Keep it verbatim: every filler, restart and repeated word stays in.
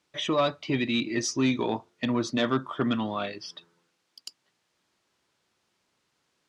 Sexual activity is legal and was never criminalized.